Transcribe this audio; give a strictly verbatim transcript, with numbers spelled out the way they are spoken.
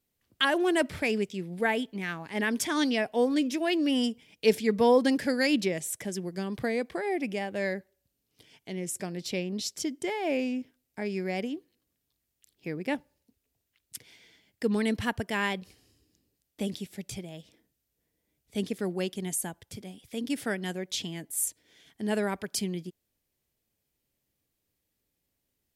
I want to pray with you right now. And I'm telling you, only join me if you're bold and courageous, because we're going to pray a prayer together. And it's going to change today. Are you ready? Here we go. Good morning, Papa God. Thank you for today. Thank you for waking us up today. Thank you for another chance, another opportunity